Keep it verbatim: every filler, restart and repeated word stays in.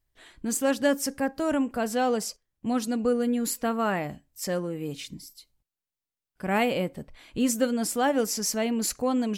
наслаждаться которым, казалось, можно было не уставая целую вечность. Край этот издавна славился своим исконным